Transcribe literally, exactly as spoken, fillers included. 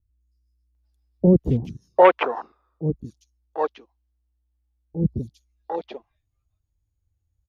ocho, ocho, ocho, ocho, ocho, ocho,